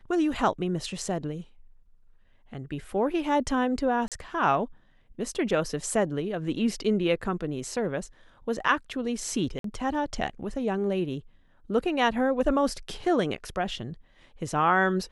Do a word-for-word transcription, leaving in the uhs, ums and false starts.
Will you help me, Mister Sedley?" And before he had time to ask how, Mister Joseph Sedley of the East India Company's service was actually seated tete-a-tete with a young lady, looking at her with a most killing expression, his arms